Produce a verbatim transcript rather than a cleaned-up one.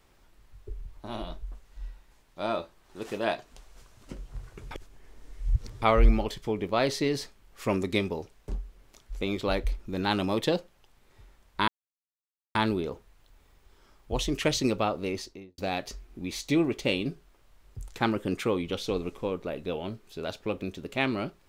Huh. Wow, look at that. Powering multiple devices from the gimbal. Things like the nanomotor and hand wheel. What's interesting about this is that we still retain camera control. You just saw the record light go on, so that's plugged into the camera.